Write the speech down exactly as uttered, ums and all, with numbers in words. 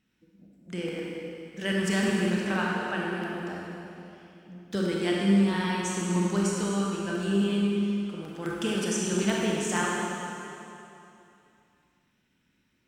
de renunciar a mi primer trabajo para irme a la montaña, donde ya tenía este, un buen puesto, me iba bien, como por qué, o sea, si lo hubiera pensado,